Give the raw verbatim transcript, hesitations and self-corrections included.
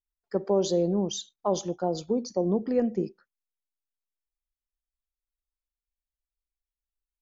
que pose en ús els locals buits del nucli antic.